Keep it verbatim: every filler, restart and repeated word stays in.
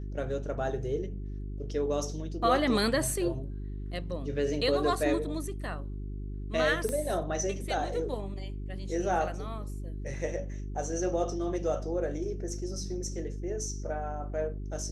para ver o trabalho dele, porque eu gosto muito do Olha, ator, manda sim. Então, é bom. De vez em eu quando não gosto eu pego... muito musical. Mas é, eu também não, mas aí tem que, que tá. ser muito eu... bom, né? Pra gente Exato. falar, nossa. É, às vezes eu boto o nome do ator ali e pesquiso os filmes que ele fez pra, pra assistir.